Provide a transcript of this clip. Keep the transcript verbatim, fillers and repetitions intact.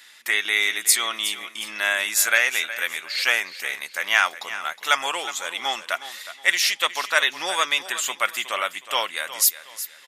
Le elezioni in Israele, il premier uscente Netanyahu, con una clamorosa rimonta, è riuscito a portare nuovamente il suo partito alla vittoria,